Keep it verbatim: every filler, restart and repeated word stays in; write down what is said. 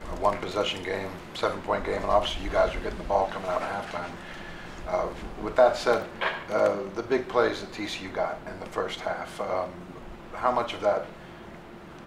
a one possession game, seven point game, and obviously you guys are getting the ball coming out at halftime. Uh, with that said, uh, the big plays that T C U got in the first half, um, how much of that